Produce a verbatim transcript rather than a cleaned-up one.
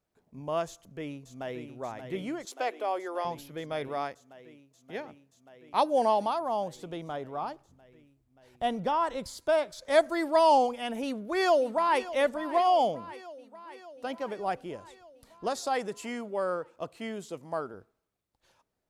must be made right. Do you expect all your wrongs to be made right? Yeah. I want all my wrongs to be made right. And God expects every wrong, and He will right every wrong. Think of it like this. Let's say that you were accused of murder.